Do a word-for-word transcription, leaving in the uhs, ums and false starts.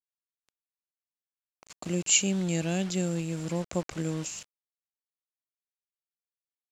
включи мне радио европа плюс